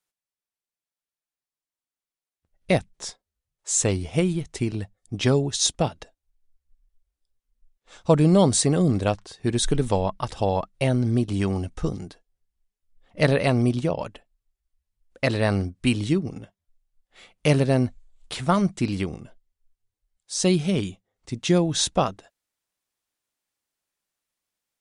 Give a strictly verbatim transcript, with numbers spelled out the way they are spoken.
ett. Säg hej till Joe Spud. Har du någonsin undrat hur det skulle vara att ha en miljon pund? Eller en miljard? Eller en biljon? Eller en kvantiljon? Säg hej till Joe Spud.